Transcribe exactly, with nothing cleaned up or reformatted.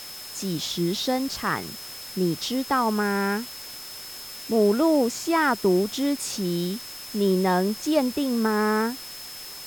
几时生产，你知道吗？母鹿下毒之期，你能鉴定吗？